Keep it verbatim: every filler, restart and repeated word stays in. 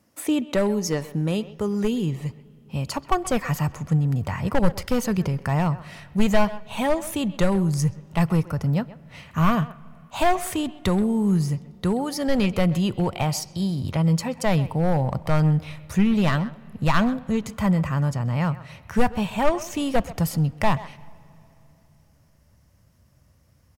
healthy dose of make-believe. 예, 첫 번째 가사 부분입니다. 이거 어떻게 해석이 될까요? With a healthy dose 라고 했거든요. 아, healthy dose. dose는 일단 D-O-S-E라는 철자이고 어떤 분량, 양을 뜻하는 단어잖아요. 그 앞에 healthy가 붙었으니까